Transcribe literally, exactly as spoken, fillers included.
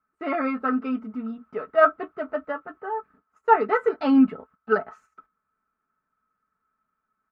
Serious, I'm going to do it. So, that's an angel. Bless.